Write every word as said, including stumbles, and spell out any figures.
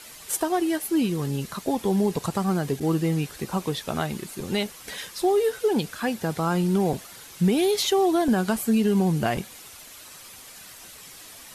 伝わりやすいように書こうと思うとカタカナでゴールデンウィークって書くしかないんですよね。そういう風に書いた場合の名称が長すぎる問題。